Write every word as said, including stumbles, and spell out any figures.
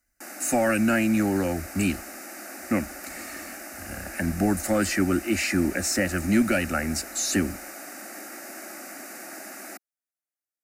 For a nine euro meal. No. Uh, and Bord Fáilte will issue a set of new guidelines soon.